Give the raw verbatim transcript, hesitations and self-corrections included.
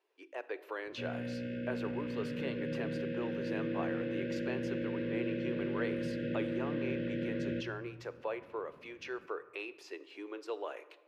The epic franchise. As a ruthless king attempts to build his empire at the expense of the remaining human race, a young ape begins a journey to fight for a future for apes and humans alike.